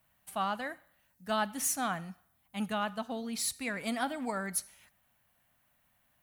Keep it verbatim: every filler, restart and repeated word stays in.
Father, God the Son, and God the Holy Spirit. In other words,